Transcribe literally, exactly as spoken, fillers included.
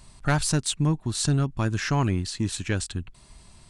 Perhaps that smoke was sent up by the Shawnees, he suggested.